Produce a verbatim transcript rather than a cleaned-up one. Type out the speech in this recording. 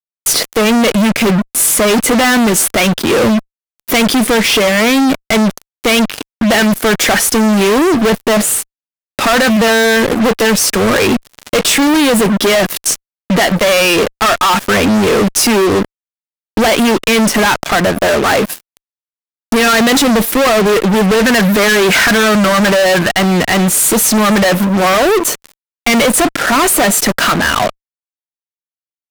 thing that you could say to them is thank you. Thank you for sharing, and thank them for trusting you with this part of their with their story. It truly is a gift that they are offering you to let you into that part of their life. You know, I mentioned before, we, we live in a very heteronormative and, and cisnormative world, and it's a process to come out.